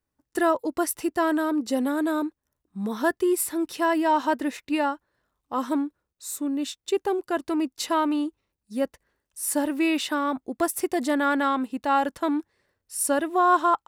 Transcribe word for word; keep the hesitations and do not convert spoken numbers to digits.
अत्र उपस्थितानां जनानां महती सङ्ख्यायाः दृष्ट्या, अहं सुनिश्चितं कर्तुम् इच्छामि यत् सर्वेषां उपस्थितजनानां हितार्थं सर्वाः